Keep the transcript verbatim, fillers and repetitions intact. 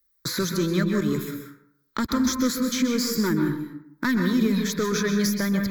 Суждение Гурьев. О том, что случилось с нами. О мире, что уже не станет